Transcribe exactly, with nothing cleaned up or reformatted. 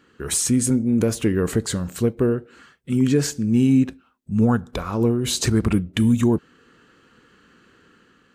You're a seasoned investor, you're a fixer and flipper, and you just need more dollars to be able to do your